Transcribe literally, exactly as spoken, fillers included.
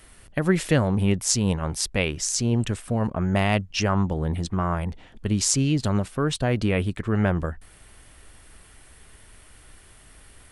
Every film he had seen on space seemed to form a mad jumble in his mind, but he seized on the first idea he could remember.